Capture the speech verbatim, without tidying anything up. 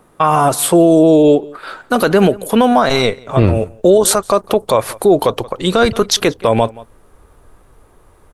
ああ、そう。なんかでもこの前、あの、うん。大阪とか福岡とか意外とチケット余っ